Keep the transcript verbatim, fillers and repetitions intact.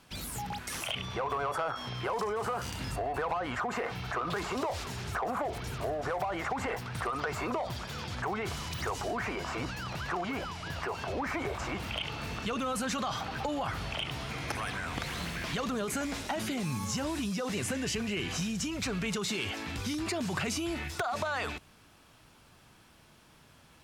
幺洞幺三，幺洞幺三，目标靶已出现，准备行动。重复，目标靶已出现，准备行动。注意，这不是演习。注意，这不是演习。幺洞幺三收到 ，over。幺洞幺三 F M 幺零幺点三的生日已经准备就绪，迎战不开心，打败。